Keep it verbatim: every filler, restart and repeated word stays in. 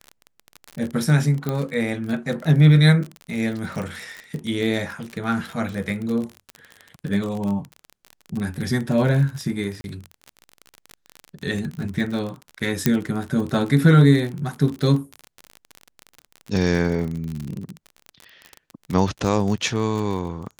El Persona cinco, eh, el me- en mi opinión, es el mejor. Y es al que más horas le tengo. Le tengo como unas trescientas horas, así que sí, eh, entiendo que ha sido el que más te ha gustado. ¿Qué fue lo que más te gustó? Eh, Me ha gustado mucho.